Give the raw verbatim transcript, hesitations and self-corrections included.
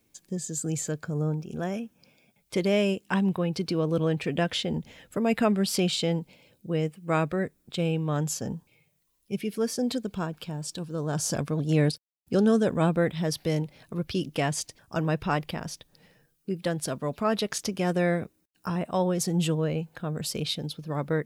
This is Lisa Colon-Delay. Today, I'm going to do a little introduction for my conversation with Robert J. Monson. If you've listened to the podcast over the last several years, you'll know that Robert has been a repeat guest on my podcast. We've done several projects together. I always enjoy conversations with Robert.